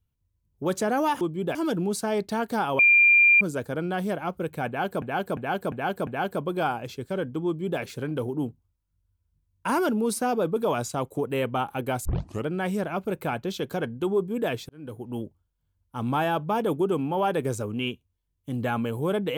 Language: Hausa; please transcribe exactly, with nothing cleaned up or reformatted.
Wace rawa biyu da Ahmad Musa ya taka a wasan zakaran nahiyar Afirka da aka da aka da aka da aka da aka buga a shekarar dubu biyu da ashirin da hudu? Ahmad Musa bai buga wasa ko ɗaya ba a gasar zakaran nahiyar Afirka ta shekarar dubu biyu da ashirin da hudu, amma ya ba da gudunmawa daga zaune, inda mai horar da